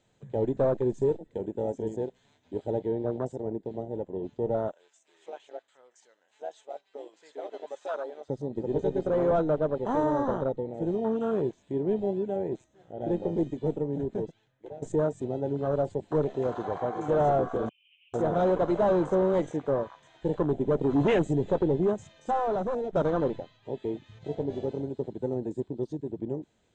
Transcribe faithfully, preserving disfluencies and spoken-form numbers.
que ahorita va a crecer, que ahorita va a crecer, y ojalá que vengan más hermanitos más de la productora Flashback Producciones. Flashback Producciones. Sí, tenemos que conversar, hay unos asuntos. Por eso te traigo Aldo acá para que firmemos ah, el contrato de una vez. Firmemos de una vez, firmemos de una vez. tres con veinticuatro minutos. Gracias y mándale un abrazo fuerte a tu papá. Que Gracias. Gracias Radio Capital, todo un éxito. tres con veinticuatro y bien, sin escape los días. Sábado a las dos de la tarde en América. Ok, tres con veinticuatro minutos, Capital noventa y seis punto siete, tu opinión.